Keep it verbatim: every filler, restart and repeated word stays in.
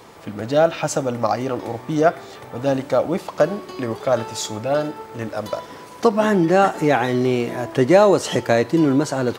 في المجال حسب المعايير الأوروبية، وذلك وفقا لوكالة السودان للأنباء. طبعا ده يعني تجاوز حكاية إنه المسألة